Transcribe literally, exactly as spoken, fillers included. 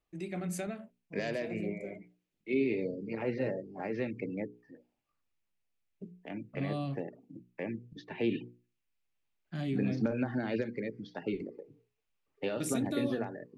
دي كمان سنة ولا لا مش لا دي عارف امتى؟ دي دي عايزه عايزه امكانيات، فاهم؟ امكانيات، اه. فاهم؟ مستحيل. ايوه ايوه. بالنسبه لنا احنا عايزه امكانيات مستحيله، فاهم؟ هي بس اصلا انت هتنزل على